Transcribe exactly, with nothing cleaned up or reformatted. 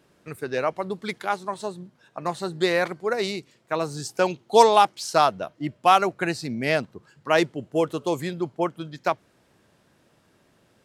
federal para duplicar as nossas, as nossas B R por aí, que elas estão colapsadas. E para o crescimento, para ir para o porto, eu estou vindo do porto de Itapema.